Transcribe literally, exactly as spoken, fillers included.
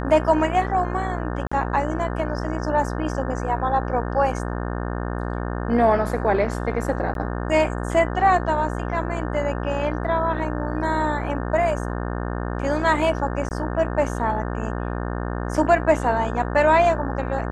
De comedia romántica hay una que no sé si tú la has visto que se llama La Propuesta. No, no sé cuál es. ¿De qué se trata? Se, se trata básicamente de que él trabaja en una empresa, tiene una jefa que es súper pesada, que súper pesada ella, pero a ella como que le,